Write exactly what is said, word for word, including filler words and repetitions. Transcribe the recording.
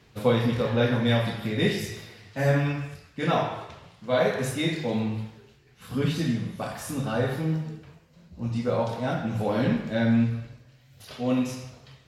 Da freue ich mich doch gleich noch mehr auf die Predigt. Ähm, genau, weil es geht um Früchte, die wachsen, reifen und die wir auch ernten wollen. Ähm, und